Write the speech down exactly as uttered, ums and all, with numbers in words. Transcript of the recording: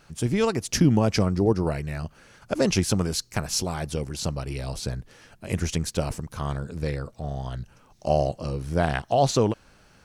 So if you feel like it's too much on Georgia right now, eventually some of this kind of slides over to somebody else, and uh, interesting stuff from Connor there on all of that. Also,